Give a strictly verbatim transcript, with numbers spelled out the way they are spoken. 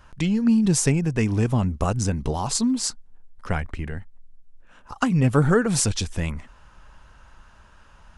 "Do you mean to say that they live on buds and blossoms?" cried Peter. "I never heard of such a thing."